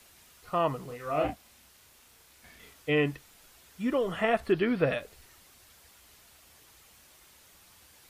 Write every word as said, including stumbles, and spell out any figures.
commonly, right? And you don't have to do that.